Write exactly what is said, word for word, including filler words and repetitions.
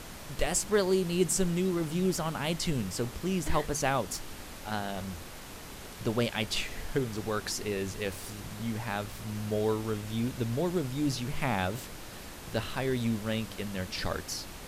desperately need some new reviews on iTunes, so please help us out. Um, the way iTunes works is if you have more review, the more reviews you have, the higher you rank in their charts.